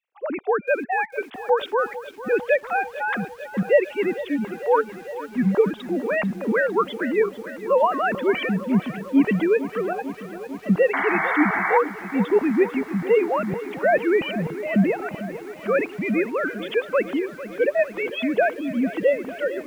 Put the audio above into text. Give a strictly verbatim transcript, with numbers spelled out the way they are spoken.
twenty-four seven, coursework, no tech classes, and dedicated student support. You can go to school when and where it works for you. Low online tuition means you can even do it for less. And dedicated student support means we'll be with you from day one to graduation and beyond. Join a community of learners just like you. Go to m s h u dot e d u today to start your